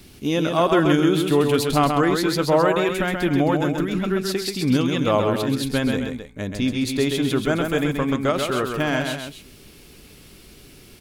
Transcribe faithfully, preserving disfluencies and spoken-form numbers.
In other news, Georgia's top races have already attracted more than three hundred sixty million dollars in spending, and T V stations are benefiting from the gusher of cash.